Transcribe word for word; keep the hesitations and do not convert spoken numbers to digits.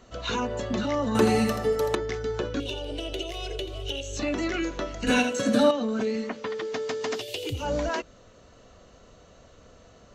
হাত ধরে সেদিন রাত ধরে